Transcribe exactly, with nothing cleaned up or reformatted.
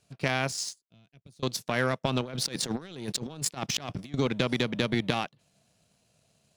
podcasts, uh, episodes fire up on the website. So really, it's a one-stop shop. If you go to w w w dot